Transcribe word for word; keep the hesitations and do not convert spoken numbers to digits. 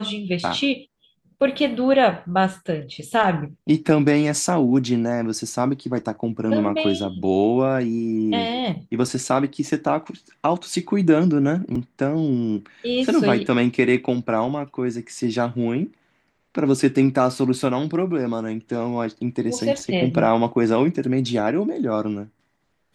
de Tá. investir porque dura bastante, sabe? E também é saúde, né? Você sabe que vai estar comprando uma coisa Também boa e, é e você sabe que você está auto se cuidando, né? Então, você não isso. vai E também querer comprar uma coisa que seja ruim para você tentar solucionar um problema, né? Então, é com interessante você certeza. comprar uma coisa ou intermediária ou melhor, né?